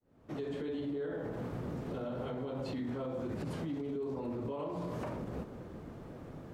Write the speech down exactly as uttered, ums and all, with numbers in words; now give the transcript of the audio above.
Get ready here. Uh, I want to have the three windows on the bottom.